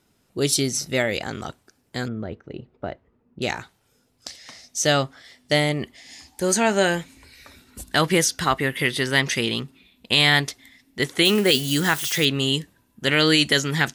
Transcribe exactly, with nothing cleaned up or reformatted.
which is very unluck unlikely, but yeah. So then those are the L P S popular characters that I'm trading, and the thing that you have to trade me literally doesn't have